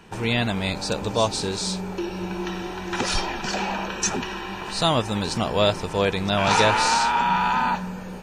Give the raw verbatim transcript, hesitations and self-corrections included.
Every enemy except the bosses. Some of them it's not worth avoiding though, I guess.